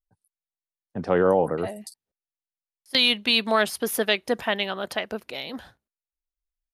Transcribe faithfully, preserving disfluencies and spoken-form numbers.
until you're older. Okay. So you'd be more specific depending on the type of game.